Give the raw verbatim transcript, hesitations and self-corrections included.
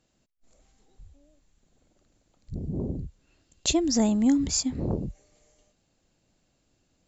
чем займемся